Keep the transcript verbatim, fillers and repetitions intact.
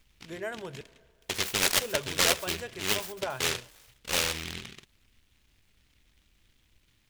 गिणण मुजिब लघुचा पंच कितवा हूंदा आहे?